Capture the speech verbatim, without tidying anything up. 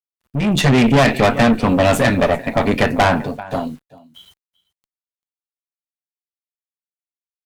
Nincs elég gyertya a templomban az embereknek, akiket bántottam.